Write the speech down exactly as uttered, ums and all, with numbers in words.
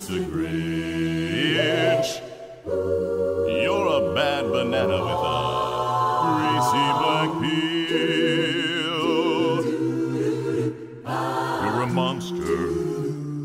Mister Grinch, you're a bad banana with a greasy black peel. You're a monster.